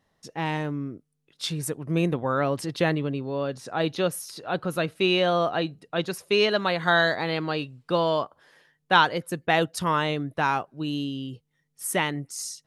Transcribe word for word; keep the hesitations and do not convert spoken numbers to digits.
Um, geez, it would mean the world. It genuinely would. I just because I feel I I just feel in my heart and in my gut that it's about time that we sent